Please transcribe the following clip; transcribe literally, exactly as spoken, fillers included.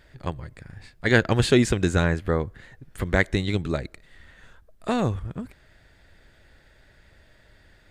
Oh my gosh. I got I'm gonna show you some designs, bro. From back then, you're gonna be like, oh, okay.